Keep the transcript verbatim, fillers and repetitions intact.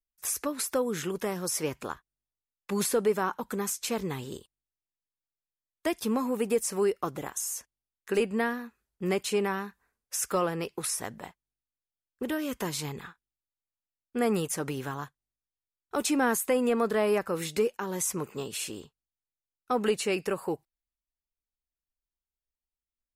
vzpoustou žlutého světla. Působivá okna zčernají. Teď mohu vidět svůj odraz. Klidná, nečinná, s koleny u sebe. Kdo je ta žena? Není, co bývala. Oči má stejně modré jako vždy, ale smutnější. Obličej trochu